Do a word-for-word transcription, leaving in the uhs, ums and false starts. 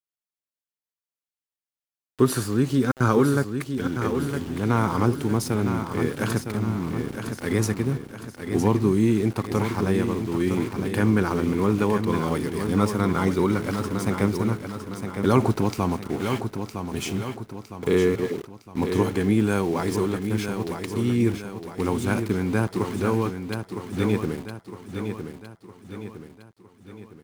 بُص يا صديقي أنا هاقول لك ال ال اللي أنا عملته مثلًا آآ آخر كام آخر أجازة كده، وبرضه إيه أنت اقترح عليّا برضه إيه نكمّل على المنوال دوّة والّا نغيّر، يعني مثلًا عايز أقول لك آخر مثلًا كام سَنة، الأول كنت باطلع مطروح، ماشي، آآ مطروح جميلة وعايز أقول لك فيها شواطئ كتير، ولو زهقت من ده تروح دوّة الدنيا تمام.